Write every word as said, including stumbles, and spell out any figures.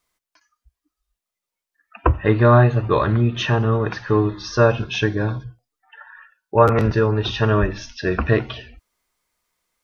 Hey guys, I've got a new channel. It's called Sergeant Sugar. What I'm going to do on this channel is to pick